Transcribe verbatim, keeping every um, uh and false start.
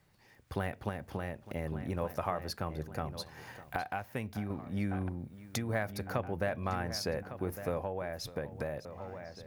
plant, plant, plant, and you know, if the harvest comes, it comes. I, I think you you do have to couple that mindset with the whole aspect that